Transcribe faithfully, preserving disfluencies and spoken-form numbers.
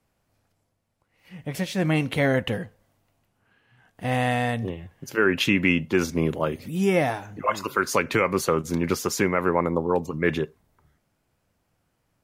Especially the main character. And yeah, it's very chibi Disney-like. Yeah. You watch the first like two episodes and you just assume everyone in the world's a midget.